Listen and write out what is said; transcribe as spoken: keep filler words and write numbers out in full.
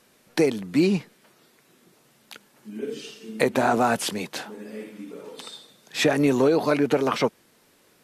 תל בי את האהבה העצמית, שאני לא יוכל יותר לחשוב